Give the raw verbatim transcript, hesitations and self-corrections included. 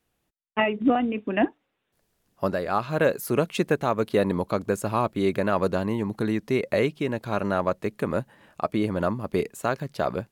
අයිබෝන් නිපුණ. හොඳයි, ආහාර සුරක්ෂිතතාව කියන්නේ මොකක්ද සහ අපි ඒ ගැන අවධානය යොමු කළ යුත්තේ ඇයි කියන කාරණාවත් එක්කම අපි එහෙමනම් අපේ සාකච්ඡාව